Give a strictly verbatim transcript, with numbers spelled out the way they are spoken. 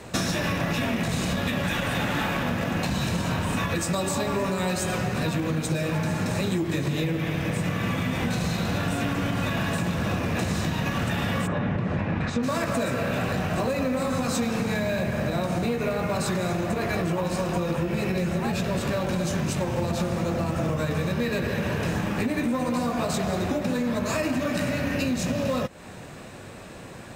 It's not synchronized, as you understand, and you can hear. Ze maakten alleen een aanpassing, uh, ja, meerdere aanpassingen aan de trekker, zoals dat uh, voor meerdere internationals geldt in de supersportklasse, maar dat laten we nog even in het midden. In ieder geval een aanpassing aan de koppeling, want eigenlijk in Zwolle